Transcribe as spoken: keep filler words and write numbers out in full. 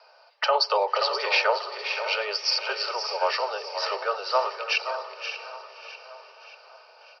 Często okazuje się, że jest zbyt zrównoważony i zrobiony za logicznie.